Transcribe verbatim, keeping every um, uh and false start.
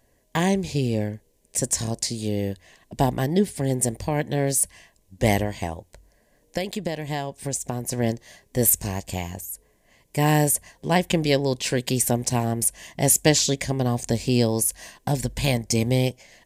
I'm here to talk to you about my new friends and partners, BetterHelp. Thank you, BetterHelp, for sponsoring this podcast. Guys, life can be a little tricky sometimes, especially coming off the heels of the pandemic